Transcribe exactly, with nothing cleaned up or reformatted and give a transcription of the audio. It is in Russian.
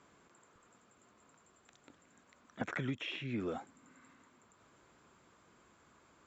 отключила